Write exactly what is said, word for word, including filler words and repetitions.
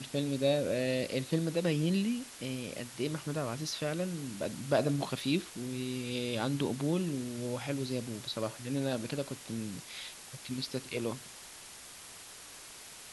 الفيلم ده آه، الفيلم ده باين لي آه، قد ايه محمود عبد العزيز فعلا بقى بقى دمه خفيف وعنده قبول وحلو زي ابوه بصراحه، لان انا قبل كده كنت كنت مستثقله.